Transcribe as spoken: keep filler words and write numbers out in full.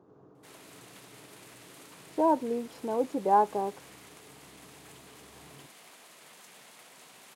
Все отлично, у тебя как?